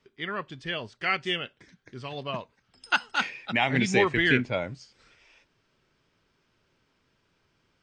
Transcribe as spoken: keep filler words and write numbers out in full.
Interrupted Tales, God damn it, is all about. Now I'm going to say it fifteen beer. times.